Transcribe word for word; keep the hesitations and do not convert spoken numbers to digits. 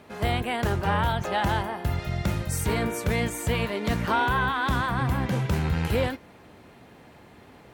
Thinking about you since receiving your card. Can't